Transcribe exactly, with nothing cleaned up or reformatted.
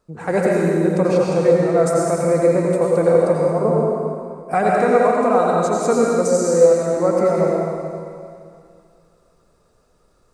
الحاجات اللي انت رشحتها لي ان انا استمتعت بيها جدا واتفرجت عليها اكتر من مره. هنتكلم اكتر عن المسلسل، بس يعني دلوقتي انا